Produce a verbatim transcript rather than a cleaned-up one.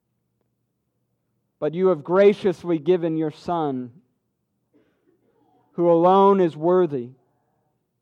But you have graciously given your Son, who alone is worthy,